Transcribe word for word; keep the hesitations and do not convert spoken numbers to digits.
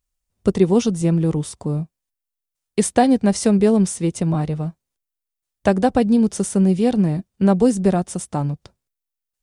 потревожит землю русскую. И станет на всем белом свете марево. Тогда поднимутся сыны верные, на бой сбираться станут.